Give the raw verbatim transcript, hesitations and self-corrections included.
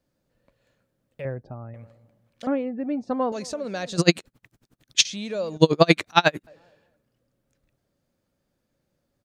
airtime. I mean, I mean, some of like some of the matches, like Shida look like I.